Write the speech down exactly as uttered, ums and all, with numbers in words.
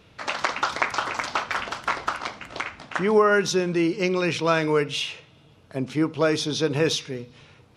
Few words in the English language and few places in history